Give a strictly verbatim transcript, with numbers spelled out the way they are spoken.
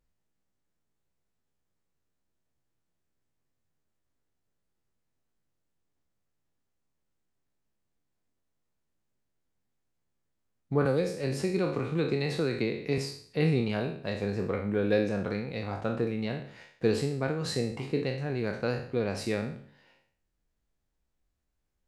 Bueno, ¿ves? El Sekiro, por ejemplo, tiene eso de que es, es lineal, a diferencia, por ejemplo, del Elden Ring, es bastante lineal, pero sin embargo sentís que tenés la libertad de exploración.